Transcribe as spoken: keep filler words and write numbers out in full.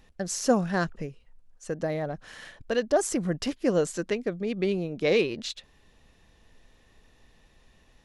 I'm so happy, said Diana. But it does seem ridiculous to think of me being engaged.